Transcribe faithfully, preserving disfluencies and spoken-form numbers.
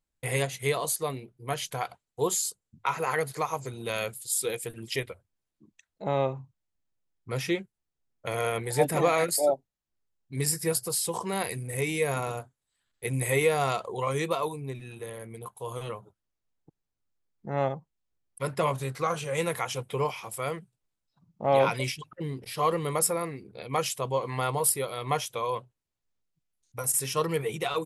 هي هي اصلا مشتى. بص، احلى حاجه تطلعها في ال في الص- في الشتاء. اه. ماشي. آه ميزتها بقى يا اسطى. اه. ميزه يا اسطى السخنه ان هي ان هي قريبه قوي من ال- من القاهره. اه. فانت ما بتطلعش عينك عشان تروحها، فاهم؟ اه. يعني شرم شرم مثلا مشتى بق- ما- مصيف مشتى اه. بس شرم بعيده قوي.